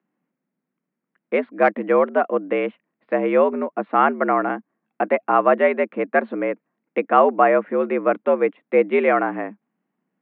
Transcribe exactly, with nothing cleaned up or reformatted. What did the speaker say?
ਇਸ ਗੱਠਜੋੜ ਦਾ ਉਦੇਸ਼ ਸਹਿਯੋਗ ਨੂੰ ਆਸਾਨ ਬਣਾਉਣਾ ਅਤੇ ਆਵਾਜਾਈ ਦੇ ਖੇਤਰ ਸਮੇਤ ਟਿਕਾਊ ਬਾਇਓਫਿਊਲ ਦੀ ਵਰਤੋਂ ਵਿੱਚ ਤੇਜ਼ੀ ਲਿਆਉਣਾ ਹੈ।